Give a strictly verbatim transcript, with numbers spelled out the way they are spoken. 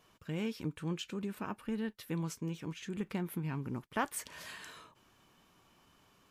Gespräch im Tonstudio verabredet. Wir mussten nicht um Stühle kämpfen, wir haben genug Platz.